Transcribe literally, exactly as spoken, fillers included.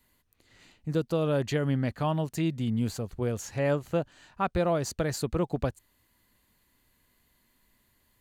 Il dottor Jeremy McConaughey di New South Wales Health ha però espresso preoccupazione